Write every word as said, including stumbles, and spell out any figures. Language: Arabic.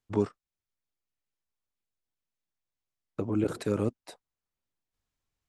بر. طب قول لي اختيارات.